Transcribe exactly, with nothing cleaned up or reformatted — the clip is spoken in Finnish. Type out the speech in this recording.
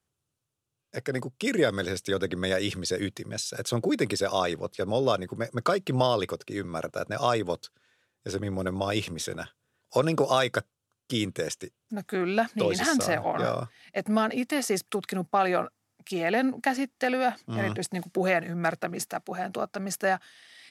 ehkä niin kuin kirjaimellisesti jotenkin meidän ihmisen ytimessä. Että se on kuitenkin se aivot ja me ollaan niin kuin, me, me kaikki maallikotkin ymmärretään, että ne aivot ja se millainen mä oon ihmisenä on niin kuin aika kiinteästi no kyllä, toisissaan. Niinhän se on. Että mä oon itse siis tutkinut paljon kielen käsittelyä, mm. erityisesti niin kuin puheen ymmärtämistä ja puheen tuottamista ja